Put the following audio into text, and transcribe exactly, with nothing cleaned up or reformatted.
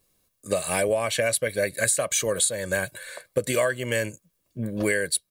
the eyewash aspect. I, I stopped short of saying that, but the argument where it's